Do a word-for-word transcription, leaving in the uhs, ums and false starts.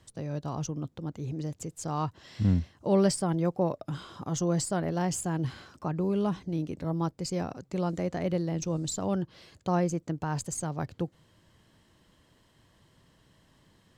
joita asunnottomat ihmiset sit saa hmm. ollessaan joko asuessaan, eläessään kaduilla, niinkin dramaattisia tilanteita edelleen Suomessa on, tai sitten päästessään vaikka tu-